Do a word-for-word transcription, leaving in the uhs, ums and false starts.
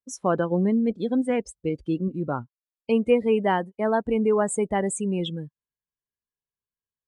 Herausforderungen mit ihrem Selbstbild gegenüber. Em tenra idade, ela aprendeu a aceitar a si mesma.